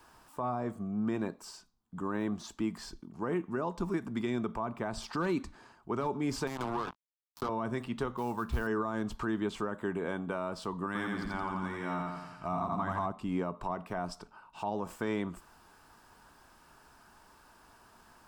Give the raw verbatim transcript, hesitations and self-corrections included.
five minutes, Graham speaks right relatively at the beginning of the podcast straight without me saying a word. So I think he took over Terry Ryan's previous record, and uh, so Graham is now in the uh, uh, My Hockey uh, Podcast Hall of Fame.